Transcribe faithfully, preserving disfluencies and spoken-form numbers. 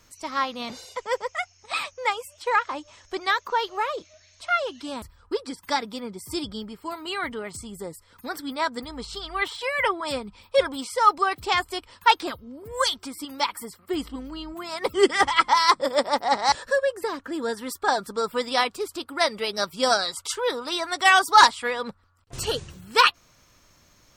to hide in. Nice try, but not quite right. Try again. We just gotta get into City Game before Mirador sees us. Once we nab the new machine, we're sure to win. It'll be so blurtastic. I can't wait to see Max's face when we win. Who exactly was responsible for the artistic rendering of yours truly in the girls' washroom? Take that!